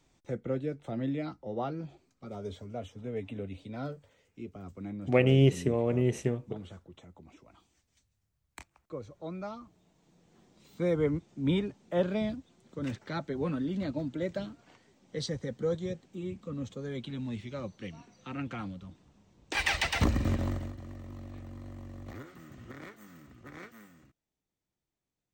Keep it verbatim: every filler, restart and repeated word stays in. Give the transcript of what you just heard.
C-Project familia oval para desoldar su D B Kilo original y para poner nuestro... Buenísimo, buenísimo. Vamos a escuchar cómo suena. Honda C B mil R con escape, bueno, en línea completa, S C Project y con nuestro D B Kilo modificado Premium. Arranca la moto.